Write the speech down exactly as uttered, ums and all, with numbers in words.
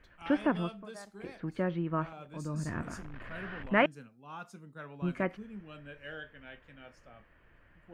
čo sa v hospodárskej súťaži vlastne odohráva. Najvýkať